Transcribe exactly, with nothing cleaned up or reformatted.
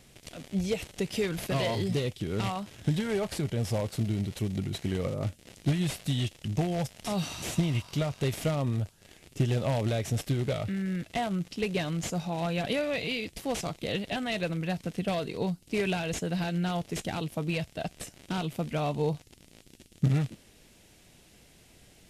Jättekul för ja, dig. Ja, det är kul. Ja. Men du har ju också gjort en sak som du inte trodde du skulle göra. Du har ju styrt båt, oh. snirklat dig fram till en avlägsen stuga. Mm, äntligen så har jag, jag två saker. En har jag redan berättat i radio. Det är att lära sig det här nautiska alfabetet. Alfa, Bravo. Mm.